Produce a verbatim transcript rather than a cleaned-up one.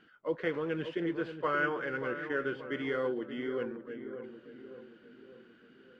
Okay, well, I'm going to send you this file, and I'm going to share this video with you and, and